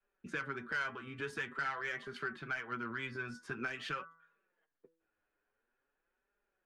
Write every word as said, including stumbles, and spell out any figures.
except for the crowd. But you just said crowd reactions for tonight were the reasons tonight's show.